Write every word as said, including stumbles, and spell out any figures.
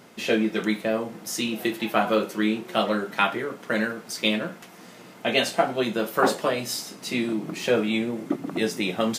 Show you the Ricoh C fifty-five oh three color copier, printer, scanner. I guess probably the first place to show you is the home